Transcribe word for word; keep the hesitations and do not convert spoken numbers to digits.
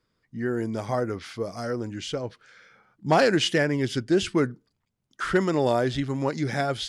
You're in the heart of uh, Ireland yourself. My understanding is that this would criminalize even what you have